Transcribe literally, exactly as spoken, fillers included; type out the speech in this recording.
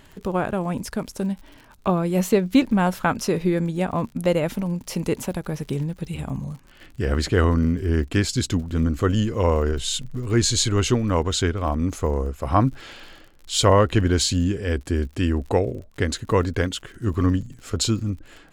berørt af overenskomsterne. Og jeg ser vildt meget frem til at høre mere om, hvad det er for nogle tendenser, der gør sig gældende på det her område. Ja, vi skal jo en øh, gæst i studiet, men for lige at øh, ridse situationen op og sætte rammen for, for ham, så kan vi da sige, at øh, det jo går ganske godt i dansk økonomi for tiden.